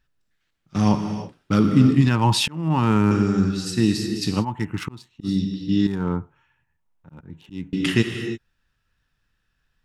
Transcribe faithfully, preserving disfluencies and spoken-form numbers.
Alors, bah, une, une invention, euh, c'est c'est vraiment quelque chose qui, qui est, euh, qui est créé